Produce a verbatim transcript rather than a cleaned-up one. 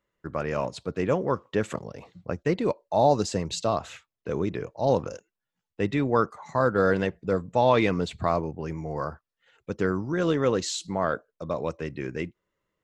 everybody else, but they don't work differently. Like they do all the same stuff that we do, all of it. They do work harder and they, their volume is probably more, but they're really, really smart about what they do. They